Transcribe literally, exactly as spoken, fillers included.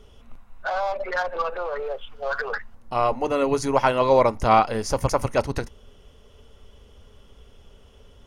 aad iyo aad waa dhawaya waa dhawaya ah mudane wasiir waxay nooga warantaa safar safarka aad ku tagtay